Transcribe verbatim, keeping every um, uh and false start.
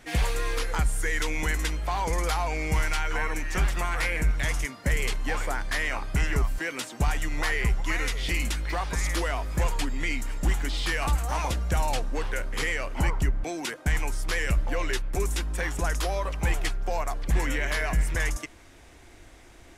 I say the women fall out when I let them touch my hand. Acting bad, yes I am. In your feelings, why you mad? Get a G, drop a square, fuck with me, we could share. I'm a dog, what the hell? Lick your booty, ain't no smell. Yo, let pussy taste like water, make it fart, I pull your hair, smack it.